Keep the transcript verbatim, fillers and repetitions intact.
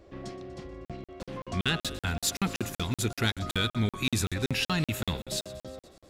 Matte and structured films attract dirt more easily than shiny films.